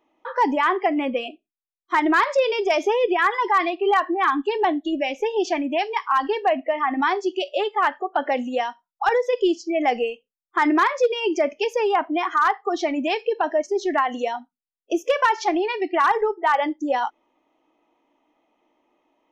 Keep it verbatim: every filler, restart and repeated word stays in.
का ध्यान करने दें। हनुमान जी ने जैसे ही ध्यान लगाने के लिए अपनी आंखें बंद की, वैसे ही शनिदेव ने आगे बढ़कर हनुमान जी के एक हाथ को पकड़ लिया और उसे खींचने लगे। हनुमान जी ने एक झटके से ही अपने हाथ को शनिदेव की पकड़ से छुड़ा लिया। इसके बाद शनि ने विकराल रूप धारण किया